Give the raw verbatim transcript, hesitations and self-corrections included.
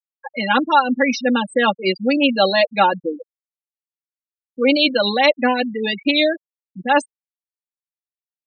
and I'm, I'm preaching to myself, is we need to let God do it. We need to let God do it here. That's